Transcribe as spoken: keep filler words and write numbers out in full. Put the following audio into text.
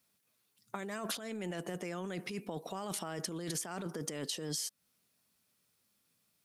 are now claiming that they're the only people qualified to lead us out of the ditches.